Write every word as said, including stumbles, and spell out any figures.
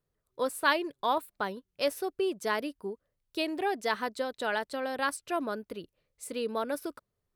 O sign of ପାଇଁ SOP ଜାରିକୁ କେନ୍ଦ୍ର ଜାହାଜ ଚଳାଚଳ ରାଷ୍ଟ୍ର ମନ୍ତ୍ରୀ ଶ୍ରୀ ମନସୁଖ